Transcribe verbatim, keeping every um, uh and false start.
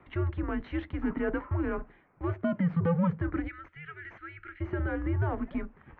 девчонки и мальчишки из отрядов мыра. Хвостатые с удовольствием продемонстрировали свои профессиональные навыки.